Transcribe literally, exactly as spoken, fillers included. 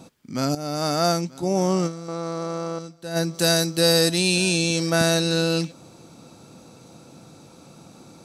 ما كنت تدري ما